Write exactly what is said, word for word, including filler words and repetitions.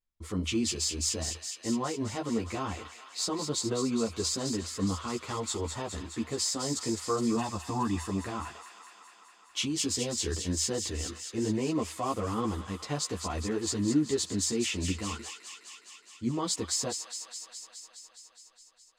from Jesus and said, "Enlightened heavenly guide, some of us know you have descended from the high council of heaven because signs confirm you have authority from God." Jesus answered and said to him, "In the name of Father Amen I testify there is a new dispensation begun. You must accept